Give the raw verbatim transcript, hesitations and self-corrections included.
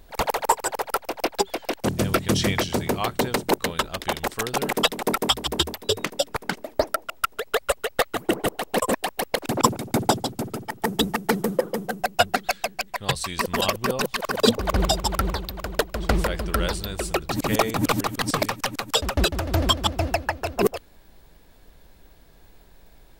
And we can change the octave, going up even further. You can also use the mod wheel to affect the resonance and the decay and the frequency.